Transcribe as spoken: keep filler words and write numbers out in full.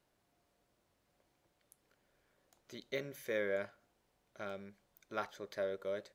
The inferior um, lateral pterygoid